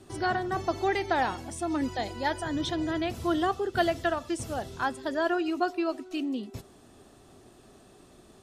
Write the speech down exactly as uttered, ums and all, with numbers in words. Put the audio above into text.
बेरोजगारांना पकोडे तळा असं म्हणताय, याच अनुषंगाने कोल्हापूर कलेक्टर ऑफिसवर आज हजारो युवक युवतींनी